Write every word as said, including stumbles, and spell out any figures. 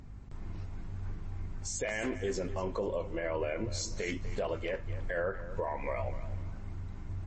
Sam is an uncle of Maryland State Delegate Eric Bromwell.